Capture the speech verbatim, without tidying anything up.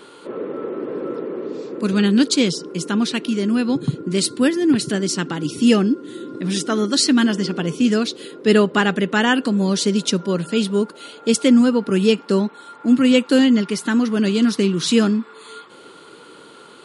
Pues buenas noches, estamos aquí de nuevo después de nuestra desaparición. Hemos estado dos semanas desaparecidos, pero para preparar, como os he dicho por Facebook, este nuevo proyecto, un proyecto en el que estamos, bueno, llenos de ilusión.